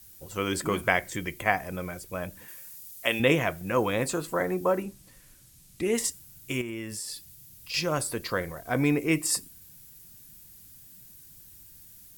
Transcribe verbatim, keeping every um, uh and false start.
So this goes back to the cat and the master plan. And they have no answers for anybody. This is just a train wreck. I mean, it's...